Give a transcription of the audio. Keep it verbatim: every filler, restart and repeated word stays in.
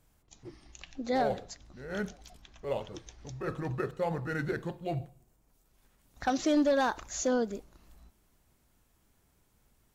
جاوبت. اثنين ثلاثة. لبيك لبيك تامر بين يديك اطلب. خمسين دولار سعودي.